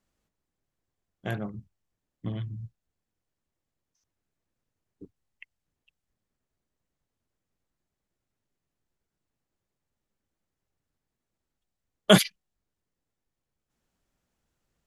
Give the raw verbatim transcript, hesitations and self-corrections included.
Ano? Mhm.